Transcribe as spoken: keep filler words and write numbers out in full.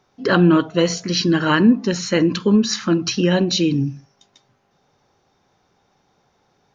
Es liegt am nordwestlichen Rand des Zentrums von Tianjin.